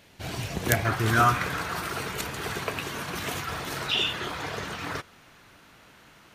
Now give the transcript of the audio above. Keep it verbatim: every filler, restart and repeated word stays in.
تحت هناك